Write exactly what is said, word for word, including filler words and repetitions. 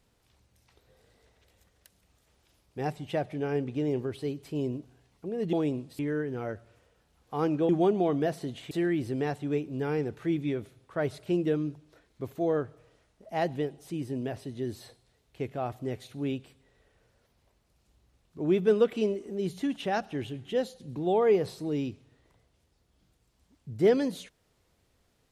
Matthew chapter nine, beginning in verse eighteen. I'm going to do going here in our ongoing one more message series in Matthew eight and nine, a preview of Christ's kingdom before Advent season messages kick off next week. But we've been looking in these two chapters of just gloriously demonstrating